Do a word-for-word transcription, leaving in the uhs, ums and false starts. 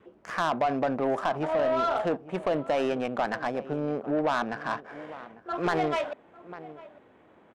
ค่ะบอลบอลรู้ค่ะพี่เฟิร์นคือพี่เฟิร์นใจเย็นๆก่อนนะคะอย่าเพิ่งวู่วามนะคะมันมัน